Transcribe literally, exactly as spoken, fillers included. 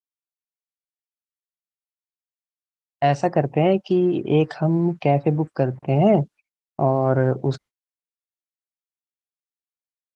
ऐसा करते हैं कि एक हम कैफ़े बुक करते हैं और उस